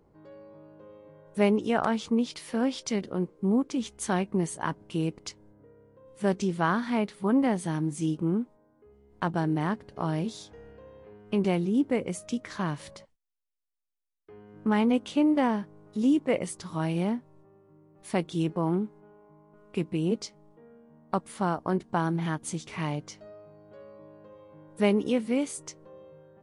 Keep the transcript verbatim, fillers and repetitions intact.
Wenn ihr euch nicht fürchtet und mutig Zeugnis abgebt, wird die Wahrheit wundersam siegen, aber merkt euch, in der Liebe ist die Kraft. Meine Kinder, Liebe ist Reue, Vergebung, Gebet, Opfer und Barmherzigkeit. Wenn ihr wisst,